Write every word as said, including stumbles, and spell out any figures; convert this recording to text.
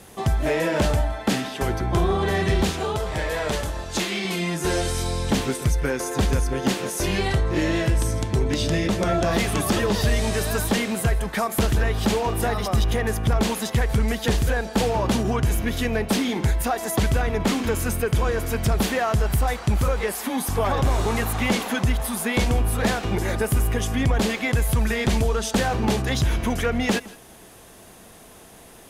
wär ich heute ohne dich, oh Herr Jesus. Du bist das Beste, das mir je passiert ist, und ich lebe mein Leid. Jesus, wie aufregend ist das Leben, seit du kamst nach Lechnor. Und seit ich dich kenne, ist Planlosigkeit für mich ein Fremdwort. Du holtest mich in dein Team, zahltest mit deinem Blut. Das ist der teuerste Transfer aller Zeiten, vergess Fußball. Und jetzt geh ich für dich zu sehen und zu ernten. Das ist kein Spiel, Mann, hier geht es um Leben oder Sterben. Und ich proklamiere